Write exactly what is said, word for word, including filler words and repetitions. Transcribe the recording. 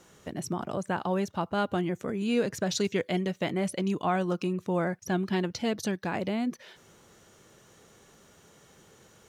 fitness models that always pop up on your For You, especially if you're into fitness and you are looking for some kind of tips or guidance.